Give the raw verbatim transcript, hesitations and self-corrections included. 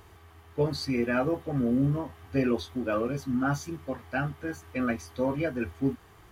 Considerado como uno de los jugadores más importantes en la historia del fútbol.